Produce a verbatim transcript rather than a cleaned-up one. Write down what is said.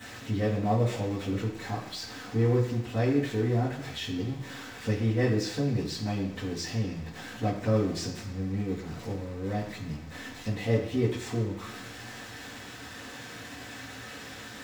He had another full of little cups, wherewith he played very artificially, for he had his fingers made to his hand, like those of Minerva or Arachne, and had heretofore